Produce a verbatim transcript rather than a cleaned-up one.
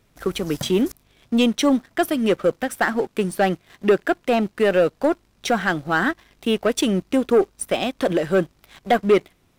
không trăm mười chín. Nhìn chung, các doanh nghiệp hợp tác xã hộ kinh doanh được cấp tem quy rờ code cho hàng hóa thì quá trình tiêu thụ sẽ thuận lợi hơn. Đặc biệt,